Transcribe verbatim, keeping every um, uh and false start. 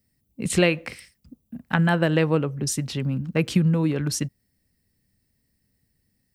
It's like another level of lucid dreaming. Like, you know, you're lucid.